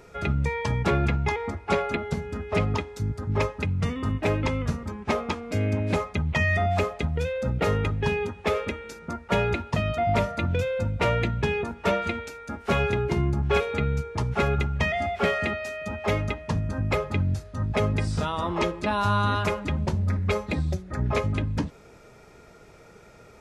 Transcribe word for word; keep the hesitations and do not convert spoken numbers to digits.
Sometimes